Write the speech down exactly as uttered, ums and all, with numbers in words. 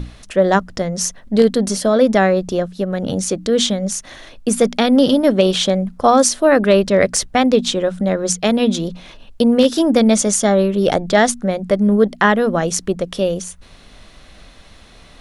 reluctance due to the solidarity of human institutions is that any innovation calls for a greater expenditure of nervous energy in making the necessary readjustment than would otherwise be the case.